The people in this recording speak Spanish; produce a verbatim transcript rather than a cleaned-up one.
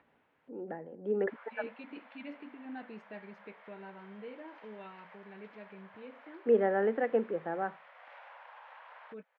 Vale, dime qué está. Eh, ¿qué te ¿quieres que te dé una pista respecto a la bandera o a por la letra que empieza? Mira, la letra que empieza, va. Por